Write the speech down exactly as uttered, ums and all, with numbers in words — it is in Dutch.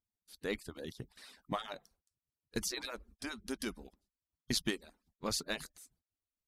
vertekent een beetje. Maar het is inderdaad de, de dubbel. Is binnen. Was echt